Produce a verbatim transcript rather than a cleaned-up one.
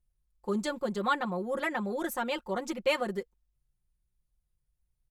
கொஞ்சம் கொஞ்சமா நம்ம ஊர்ல நம்ம ஊரு சமையல் குறைஞ்சுகிட்டே வருது.